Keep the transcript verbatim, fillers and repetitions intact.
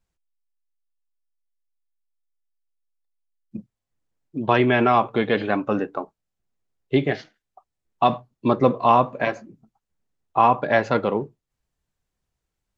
भाई मैं ना आपको एक एग्जांपल देता हूँ। ठीक है। अब मतलब आप ऐस, आप ऐसा करो।